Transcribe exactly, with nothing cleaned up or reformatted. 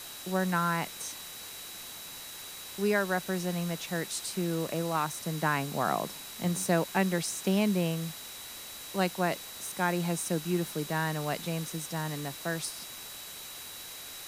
we're not, we are representing the church to a lost and dying world. And so understanding, like what Scotty has so beautifully done and what James has done in the first